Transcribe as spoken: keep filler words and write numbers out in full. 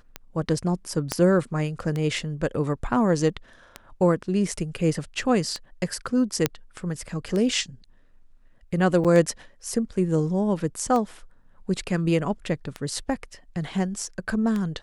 what does not subserve my inclination but overpowers it, or at least in case of choice excludes it from its calculation. In other words, simply the law of itself, which can be an object of respect and hence a command.